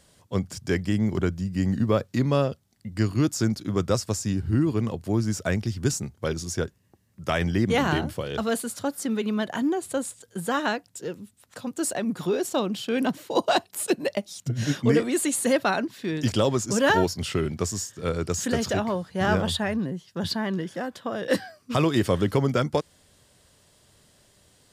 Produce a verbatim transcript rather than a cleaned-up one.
und der Gegen- oder die Gegenüber immer gerührt sind über das, was sie hören, obwohl sie es eigentlich wissen, weil es ist ja dein Leben ja, in dem Fall. Aber es ist trotzdem, wenn jemand anders das sagt, kommt es einem größer und schöner vor als in echt. Oder nee, wie es sich selber anfühlt. Ich glaube, es ist Oder? groß und schön. Das ist, äh, das Vielleicht ist der Trick. auch, ja, ja, wahrscheinlich. Wahrscheinlich, ja, toll. Hallo Eva, willkommen in deinem Podcast.